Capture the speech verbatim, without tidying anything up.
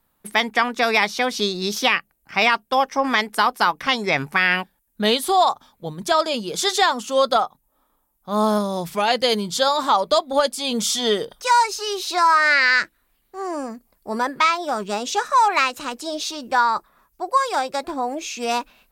一分钟就要休息一下，还要多出门走走看远方。没错，我们教练也是这样说的。哎呦 Friday 你真好，都不会近视。就是说啊，嗯，我们班有人是后来才近视的，不过有一个同学